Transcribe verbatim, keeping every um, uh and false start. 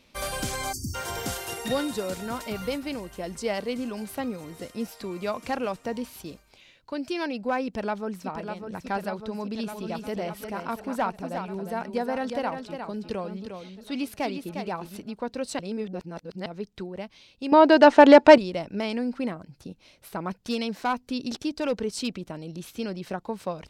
Buongiorno e benvenuti al G R di Lumsa News, in studio Carlotta Dessì. Continuano i guai per la Volkswagen, per la, la casa automobilistica tedesca accusata dagli U S A di aver alterato i controlli sugli scarichi di gas di quattrocento vetture in modo da farle apparire meno inquinanti. Stamattina infatti il titolo precipita nel listino di Francoforte